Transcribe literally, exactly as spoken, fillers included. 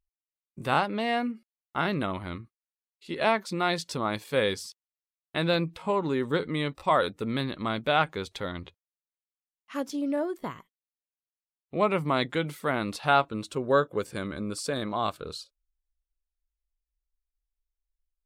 That man? I know him. He acts nice to my face, and then totally rip me apart the minute my back is turned. How do you know that? One of my good friends happens to work with him in the same office.